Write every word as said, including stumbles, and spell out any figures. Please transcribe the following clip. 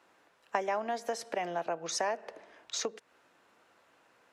Allà on es desprèn l'arrebossat, s'observa